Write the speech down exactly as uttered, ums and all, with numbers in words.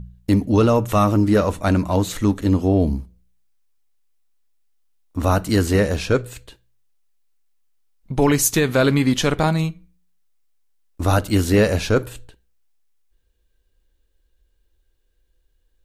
Im Urlaub waren wir auf einem Ausflug in Rom. Wart ihr sehr erschöpft? Boli ste veľmi vyčerpaní? Wart ihr sehr erschöpft?